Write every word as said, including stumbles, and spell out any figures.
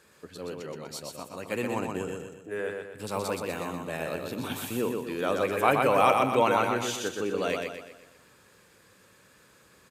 because I would have drove myself out. Like, I didn't want to do it. Yeah. Because I was, like, down bad. Like, it was in my field, dude. I was like, if I go out, I'm going out here strictly to, like,